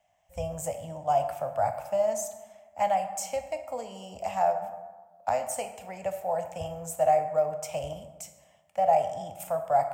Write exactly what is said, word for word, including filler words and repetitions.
things that you like for breakfast. And I typically have, I'd say three to four things that I rotate that I eat for breakfast.